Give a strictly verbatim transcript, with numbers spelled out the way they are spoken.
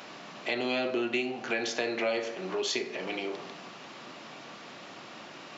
N O L Building, Grandstand Drive and Rosyth Avenue.